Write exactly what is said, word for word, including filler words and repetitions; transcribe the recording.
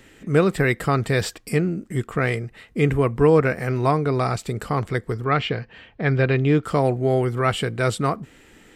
military contest in Ukraine into a broader and longer-lasting conflict with Russia, and that a new Cold War with Russia does not